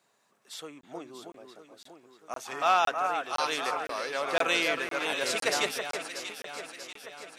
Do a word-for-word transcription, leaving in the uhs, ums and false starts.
Soy muy duro. Muy duro. Muy duro. Ah, sí. Ah, terrible, terrible. Terrible, terrible. Así que sí es.